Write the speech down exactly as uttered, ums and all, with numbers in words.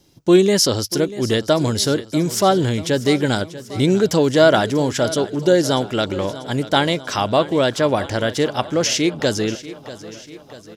पयलें सहस्त्रक उदेता म्हणसर इंफाल न्हंयच्या देगणांत निंगथौजा राजवंशाचो उदय जावंक लागलो आनी ताणें खाबा कुळाच्या वाठाराचेर आपलो शेक गाजयलो.